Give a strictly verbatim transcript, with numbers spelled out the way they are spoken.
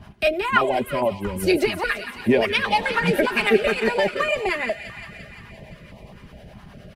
And now, my wife called you. You did, right. Yeah. But now everybody's looking at me and they're like, wait a minute.